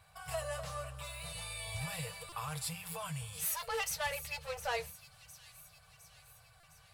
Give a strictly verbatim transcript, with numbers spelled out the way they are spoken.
with R J Vani. Super Hits ninety-three point five.